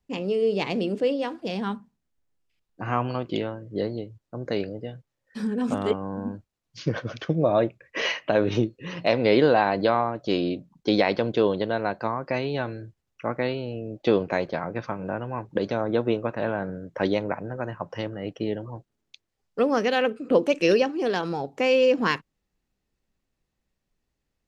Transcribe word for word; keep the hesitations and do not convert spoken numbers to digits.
Hạn như dạy miễn phí giống vậy không? À, không đâu chị ơi, dễ gì, đóng tiền nữa chứ. Đóng ờ... tiền. Đúng rồi, tại vì em nghĩ là do chị chị dạy trong trường cho nên là có cái um, có cái trường tài trợ cái phần đó đúng không, để cho giáo viên có thể là thời gian rảnh nó có thể học thêm này kia đúng không? Đúng rồi, cái đó thuộc cái kiểu giống như là một cái hoạt